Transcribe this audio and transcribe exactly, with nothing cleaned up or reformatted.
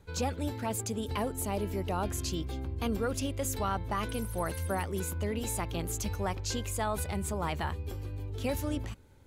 Gently press to the outside of your dog's cheek and rotate the swab back and forth for at least thirty seconds to collect cheek cells and saliva. Carefully